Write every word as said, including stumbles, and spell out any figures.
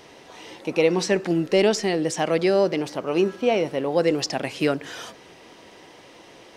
que queremos ser punteros en el desarrollo de nuestra provincia y desde luego de nuestra región.